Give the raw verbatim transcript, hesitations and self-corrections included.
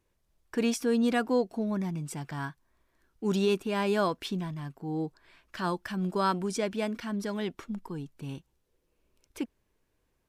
그리스도인이라고 공언하는 자가 우리에 대하여 비난하고 가혹함과 무자비한 감정을 품고 있되